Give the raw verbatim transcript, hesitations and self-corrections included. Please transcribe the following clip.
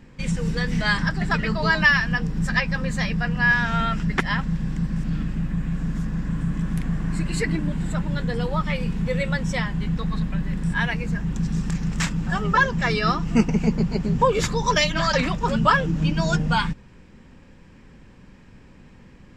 Isulan ba? Ato sabi ko nga na nagsakay kami sa ibang uh, pick up. Sige siya gimuto sa mga dalawa kay diriman siya dito ko sa Pradel. Ah, lagi siya. Kambal kayo? Oh, Diyos ko, kalayo na kayo, kambal. Inuod ba?